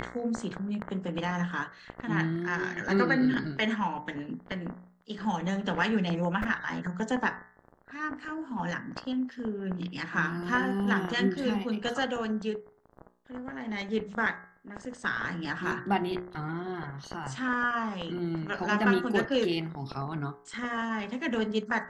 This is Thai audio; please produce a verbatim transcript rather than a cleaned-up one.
ทุ่ม สี่ ทุ่มนี่เป็นไปไม่ได้นะคะ ขอืนาด อ่า ม แลอ้ืวก็เป็น ห เปม ๆ ๆ ็นหอ เป็น เป็นอีกหอหนึ่ง แต่ว่าอยู่ในรั้วมหาลัย เขาก็จะแบบห้ามเข้าหอหลังเที่ยงคืน อย่างเงี้ยอค่ะ ถ้าหลังเที่า ยงคอืม ใืชน ่ คุณก็จะโดนยึด เขาเรียกว่าอะไรนะ ยึดบัตรนักศึกษา อย่างเงี้ยยคึ่ดะ บัตรนี้ อา ค่ะ ใช่ อืม ร เขาแลก้็วบจะางคน มีกฎก็คือ เกณฑ์ของเขาอะเนาะ ใช่ ถ้าเกิดโดนยึดบัตร